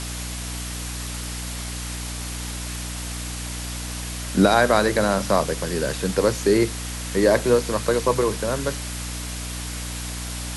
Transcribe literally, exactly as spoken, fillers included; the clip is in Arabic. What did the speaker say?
لا عيب عليك، انا هساعدك ما تقلقش انت، بس ايه، هي اكله بس محتاجه صبر واهتمام بس.